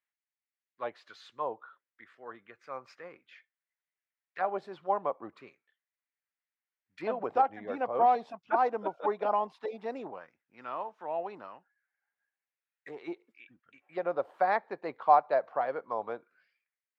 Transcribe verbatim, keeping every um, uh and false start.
likes to smoke before he gets on stage. That was his warm-up routine. Deal with it, New York Post. Doctor Dina probably supplied him before he got on stage anyway, you know, for all we know. It, it, you know, the fact that they caught that private moment